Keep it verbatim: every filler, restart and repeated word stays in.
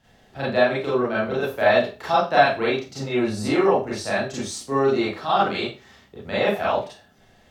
pandemic, you'll remember the Fed cut that rate to near zero percent to spur the economy. It may have helped.